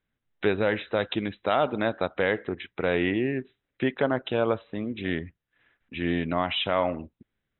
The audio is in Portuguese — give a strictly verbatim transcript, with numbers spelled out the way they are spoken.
apesar de estar aqui no estado, né, tá perto de para ir, fica naquela assim de, de não achar um,